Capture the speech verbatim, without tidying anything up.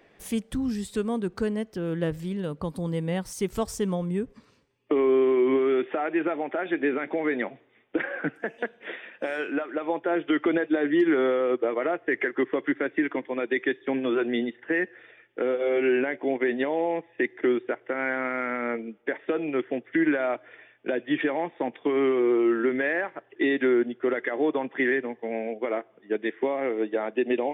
fait tout justement de connaître la ville quand on est maire? C'est forcément mieux? euh, Ça a des avantages et des inconvénients. euh, l'avantage de connaître la ville, euh, ben voilà, c'est quelquefois plus facile quand on a des questions de nos administrés. Euh, l'inconvénient, c'est que certaines personnes ne font plus la, la différence entre le maire et le Nicolas Caro dans le privé. Donc on, voilà, il y a des fois, il y a un démélange.